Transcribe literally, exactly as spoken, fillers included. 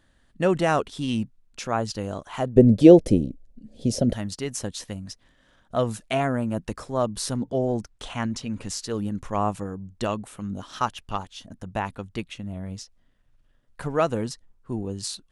No doubt he, Trysdale, had been guilty, he sometimes did such things, of airing at the club some old canting Castilian proverb dug from the hotchpotch at the back of dictionaries. Carruthers, who was